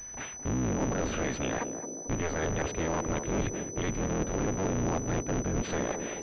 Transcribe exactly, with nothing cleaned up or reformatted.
Образ жизни. Дизайнерские опыты, лидируют волевой модной тенденции.